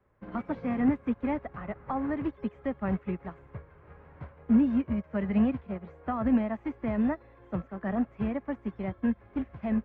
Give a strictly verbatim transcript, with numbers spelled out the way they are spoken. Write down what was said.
Passasjerenes sikkerhet er det aller viktigste på en flyplass. Nye utfordringer krever stadig mer av systemene som skal garantere for sikkerheten til fem